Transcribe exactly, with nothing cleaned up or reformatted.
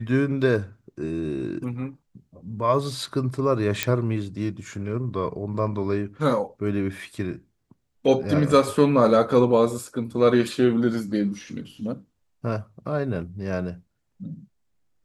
düğünde Hı e, hı. bazı sıkıntılar yaşar mıyız diye düşünüyorum da ondan dolayı Ha, böyle bir fikir yani optimizasyonla alakalı bazı sıkıntılar yaşayabiliriz diye düşünüyorsun ha? ha aynen yani